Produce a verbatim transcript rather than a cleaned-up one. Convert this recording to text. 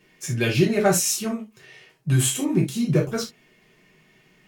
C'est de la génération de sons, mais qui, d'après ce